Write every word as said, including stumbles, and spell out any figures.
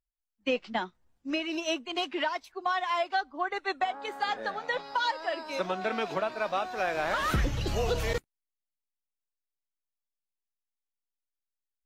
देखना, मेरे लिए एक दिन एक राजकुमार आएगा घोड़े पे बैठ के साथ समुद्र पार करके। समंदर में घोड़ा तेरा बाप चलाएगा है?